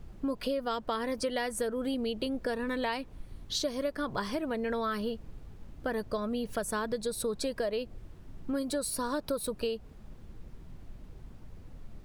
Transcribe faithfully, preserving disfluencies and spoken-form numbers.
मूंखे वापार जे लाइ ज़रूरी मीटिंग करण लाइ शहर खां ॿाहिरि वञिणो आहे, पर क़ौमी फ़साद जो सोचे करे मुंहिंजो साहु थो सुके।